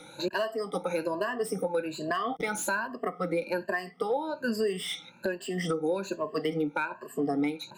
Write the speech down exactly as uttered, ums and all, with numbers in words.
Ela tem um topo arredondado, assim como o original, pensado para poder entrar em todos os cantinhos do rosto, para poder limpar profundamente.